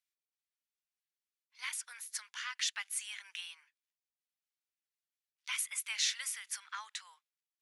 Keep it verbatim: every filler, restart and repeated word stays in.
Lass uns zum Park spazieren gehen. Das ist der Schlüssel zum Auto.